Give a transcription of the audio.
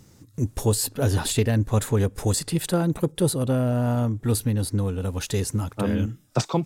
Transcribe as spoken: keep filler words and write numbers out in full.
Also steht dein Portfolio positiv da in Kryptos oder plus minus null oder wo stehst du denn aktuell? Ähm, das kommt